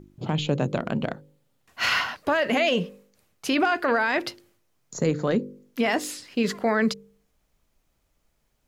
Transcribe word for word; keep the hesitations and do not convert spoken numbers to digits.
pressure that they're under. But hey, Tevok arrived. Safely. Yes, he's quarantined.